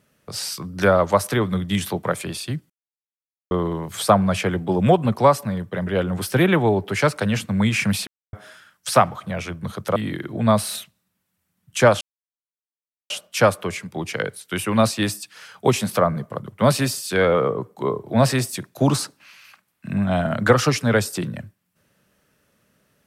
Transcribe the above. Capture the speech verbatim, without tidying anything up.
для востребованных диджитал-профессий. В самом начале было модно, классно и прям реально выстреливало, то сейчас, конечно, мы ищем себя в самых неожиданных отраслях. И у нас часто, часто очень получается. То есть у нас есть очень странный продукт. У нас есть, у нас есть курс «Горшочные растения».